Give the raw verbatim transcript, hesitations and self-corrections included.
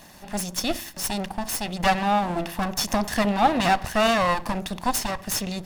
positif. C'est une course évidemment où il faut un petit entraînement, mais après, euh, comme toute course, il y a la possibilité